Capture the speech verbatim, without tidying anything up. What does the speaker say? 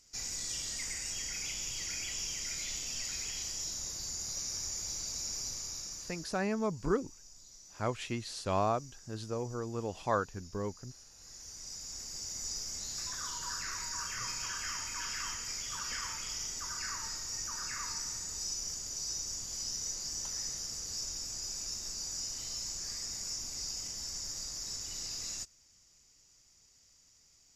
Thinks I am a brute. How she sobbed as though her little heart had broken.